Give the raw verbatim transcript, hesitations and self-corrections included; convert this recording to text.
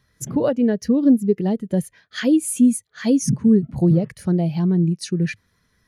Als Koordinatorin, sie begleitet das High Seas High School Projekt von der Hermann-Lietz-Schule